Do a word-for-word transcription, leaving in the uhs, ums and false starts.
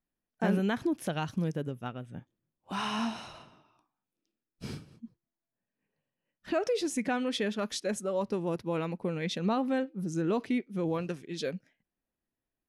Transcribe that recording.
אז אנחנו צרכנו את הדבר הזה. וואו. חשבתי שסיכמנו שיש רק שתי סדרות טובות בעולם הקולנועי של מארוול, וזה לוקי ווונדה ויז'ן.